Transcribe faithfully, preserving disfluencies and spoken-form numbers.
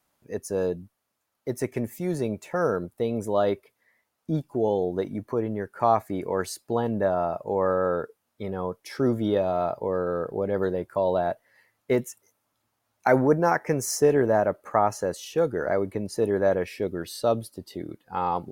it's a it's a confusing term. Things like equal that you put in your coffee, or Splenda, or, you know, Truvia, or whatever they call that. It's, I would not consider that a processed sugar. I would consider that a sugar substitute. Um,